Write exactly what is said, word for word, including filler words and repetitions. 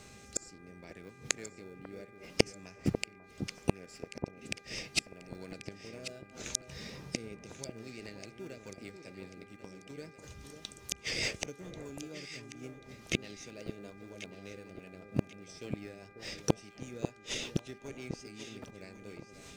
Sin embargo, creo que Bolívar es más que Universidad Católica. Hizo una muy buena temporada, eh, te juegan muy bien en la altura, porque ellos también son equipos de altura. Pero creo que Bolívar también finalizó el año de una muy buena manera, de una manera muy sólida, positiva, que puede seguir mejorando y